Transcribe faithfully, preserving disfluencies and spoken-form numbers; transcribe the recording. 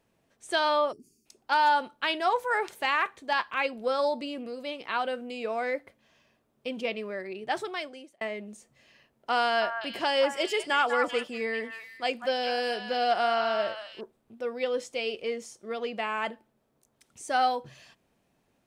So, um, I know for a fact that I will be moving out of New York in January. That's when my lease ends. Uh, because it's just not worth it here. Like, the, the, uh, the real estate is really bad. So,